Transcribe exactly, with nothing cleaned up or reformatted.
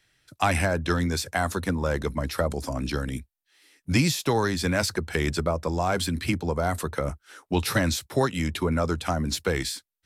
I had during this African leg of my Travelthon journey. These stories and escapades about the lives and people of Africa will transport you to another time and space.